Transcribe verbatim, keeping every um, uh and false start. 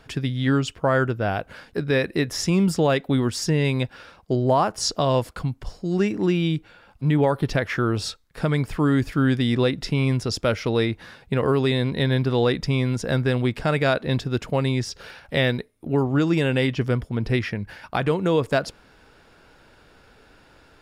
to the years prior to that, that it seems like we were seeing lots of completely new architectures coming through through the late teens, especially, you know, early in, and into the late teens. And then we kind of got into the twenties and we're really in an age of implementation. I don't know if that's